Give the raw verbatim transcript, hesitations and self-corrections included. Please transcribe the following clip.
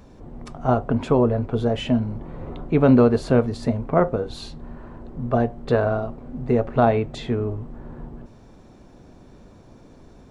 uh, control and possession, even though they serve the same purpose, but uh, they apply to